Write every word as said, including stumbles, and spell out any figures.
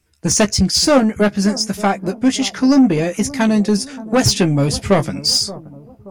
The setting sun represents the fact that British Columbia is Canada's westernmost province.